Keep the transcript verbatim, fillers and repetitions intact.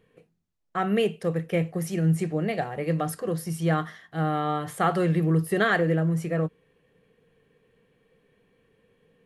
Ammetto, perché è così, non si può negare, che Vasco Rossi sia eh, stato il rivoluzionario della musica rock.